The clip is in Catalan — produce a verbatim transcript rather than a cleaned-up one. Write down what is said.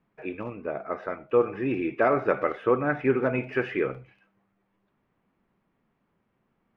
inunda els entorns digitals de persones i organitzacions.